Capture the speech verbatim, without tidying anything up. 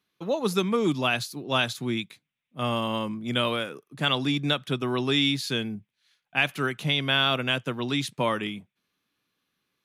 What was the mood last last week? Um, you know, uh, kind of leading up to the release and after it came out and at the release party.